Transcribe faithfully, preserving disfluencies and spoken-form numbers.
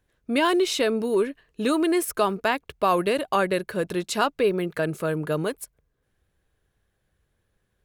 میانہِ شیمبور luminous compact powder آرڈرٕ خٲطرٕ چھا پیمیٚنٹ کنفٔرم گٔمٕژ؟